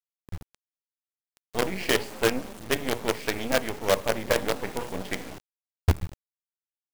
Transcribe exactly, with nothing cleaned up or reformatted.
Horixe zen Deioko seminarioko atarira joateko kontsigna.